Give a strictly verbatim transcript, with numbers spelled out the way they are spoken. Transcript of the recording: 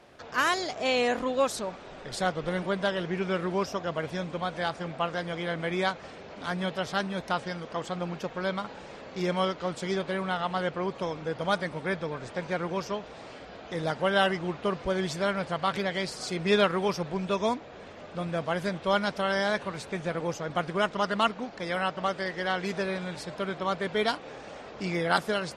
al eh, rugoso. Exacto, ten en cuenta que el virus del rugoso que apareció en tomate hace un par de años aquí en Almería, año tras año está haciendo, causando muchos problemas, y hemos conseguido tener una gama de productos de tomate en concreto con resistencia al rugoso, en la cual el agricultor puede visitar nuestra página, que es sin miedo al rugoso punto com, donde aparecen todas nuestras variedades con resistencia al rugoso, en particular tomate Marcus, que ya era un tomate que era líder en el sector de tomate pera, y que gracias